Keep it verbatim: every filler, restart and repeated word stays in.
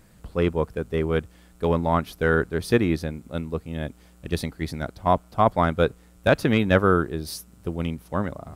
playbook that they would go and launch their their cities and, and looking at uh, just increasing that top top line. But that to me never is the winning formula.